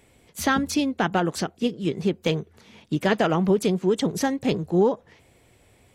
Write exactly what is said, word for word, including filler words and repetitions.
三千八百六十億元協定。而家特朗普政府重新評估